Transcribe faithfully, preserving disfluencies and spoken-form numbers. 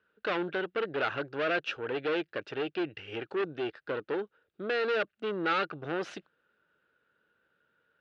counter पर ग्राहक द्वारा छोड़े गए कचरे के ढेर को देखकर तो मैंने अपनी नाक भौं सी